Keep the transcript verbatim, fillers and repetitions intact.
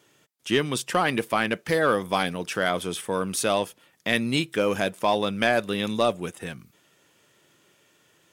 Jim was trying to find a pair of vinyl trousers for himself, and Nico had fallen madly in love with him.